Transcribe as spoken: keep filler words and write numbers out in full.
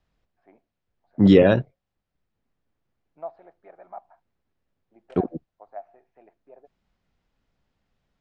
¿sí? O sea, Ya. no se les pierde el mapa, literal. O sea, se, se les pierde